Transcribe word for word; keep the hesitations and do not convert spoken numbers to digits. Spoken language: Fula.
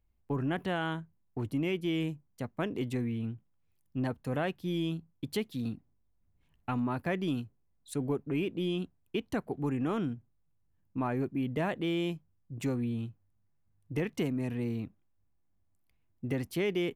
ɓurnata ujineje capanɗe jowi naftoraki iccaki. Amma kadi so goɗɗo yiɗi itta ko ɓuri non ma yoɓi daaɗe jowi nder temerre nder ceede